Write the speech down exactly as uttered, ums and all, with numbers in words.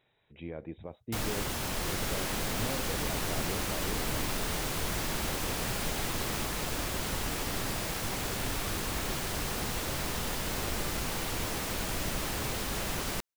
Ĝia disvastigo estas norde de la Kabo kaj